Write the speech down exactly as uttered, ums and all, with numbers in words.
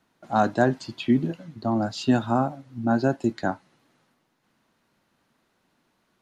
à d'altitude dans la Sierra Mazateca.